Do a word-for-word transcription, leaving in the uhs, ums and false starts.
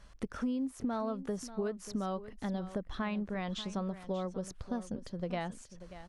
The clean smell of this wood smoke and of the pine branches on the floor was pleasant to the guest.